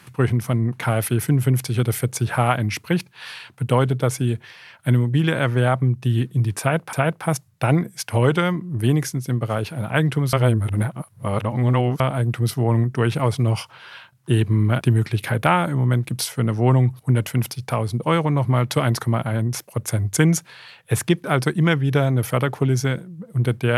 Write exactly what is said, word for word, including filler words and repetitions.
Ansprüchen von K f W fünfundfünfzig oder vierzig H entspricht, bedeutet, dass Sie eine Immobilie erwerben, die in die Zeit, Zeit passt. Dann ist heute wenigstens im Bereich einer Eigentumswohnung durchaus noch eben die Möglichkeit da. Im Moment gibt es für eine Wohnung hundertfünfzigtausend Euro nochmal zu eins Komma eins Prozent Zins. Es gibt also immer wieder eine Förderkulisse, unter der